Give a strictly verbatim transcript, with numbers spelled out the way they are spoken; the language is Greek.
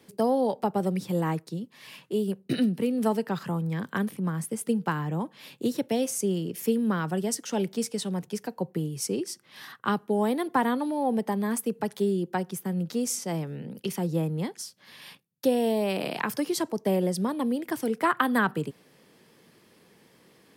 Το Παπαδομιχελάκι πριν δώδεκα χρόνια, αν θυμάστε, στην Πάρο, είχε πέσει θύμα βαριάς σεξουαλικής και σωματικής κακοποίησης από έναν παράνομο μετανάστη πακι, πακιστανικής ε, ηθαγένειας και αυτό είχε ως αποτέλεσμα να μείνει καθολικά ανάπηρη.